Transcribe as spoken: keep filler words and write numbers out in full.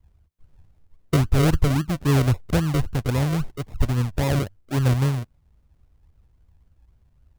El poder político de los condes catalanes experimentaba un aumento.